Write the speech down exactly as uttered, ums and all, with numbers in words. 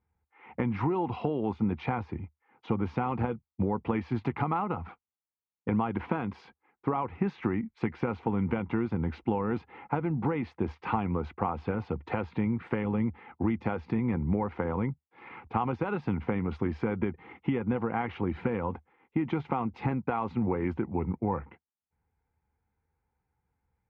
and drilled holes in the chassis so the sound had more places to come out of. In my defense, throughout history, successful inventors and explorers have embraced this timeless process of testing, failing, retesting, and more failing. Thomas Edison famously said that he had never actually failed. He had just found ten thousand ways that wouldn't work.